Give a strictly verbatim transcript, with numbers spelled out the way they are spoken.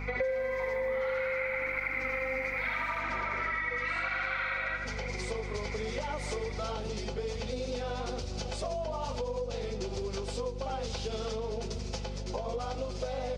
Sou propria, sou da ribeirinha, sou avô, engulho, sou paixão, bola no pé.